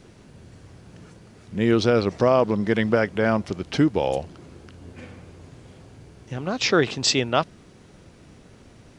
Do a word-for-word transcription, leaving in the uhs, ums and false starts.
Niels has a problem getting back down for the two ball. Yeah, I'm not sure he can see enough.